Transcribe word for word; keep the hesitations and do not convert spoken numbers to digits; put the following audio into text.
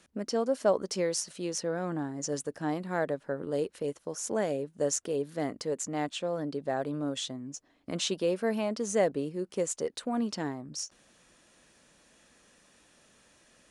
Matilda felt the tears suffuse her own eyes, as the kind heart of her late faithful slave thus gave vent to its natural and devout emotions, and she gave her hand to Zebby, who kissed it twenty times.